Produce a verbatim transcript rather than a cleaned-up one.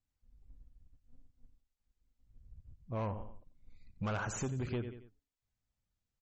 اه، ما انا حسيت بكده.